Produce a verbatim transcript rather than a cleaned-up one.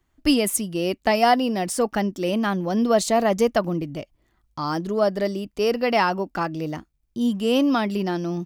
ಯು.ಪಿ.ಎಸ್.ಸಿ.ಗೆ ತಯಾರಿ ನಡ್ಸೋಕಂತ್ಲೇ ನಾನ್ ಒಂದ್ ವರ್ಷ ರಜೆ ತಗೊಂಡಿದ್ದೆ, ಆದ್ರೂ ಅದ್ರಲ್ಲಿ ತೇರ್ಗಡೆ ಆಗೋಕ್ಕಾಗ್ಲಿಲ್ಲ. ಈಗೇನ್ ಮಾಡ್ಲಿ ನಾನು?